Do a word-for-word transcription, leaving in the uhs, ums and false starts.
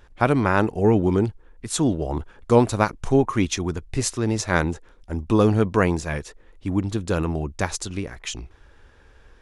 Had a man or a woman, it's all one, gone to that poor creature with a pistol in his hand and blown her brains out, he wouldn't have done a more dastardly action.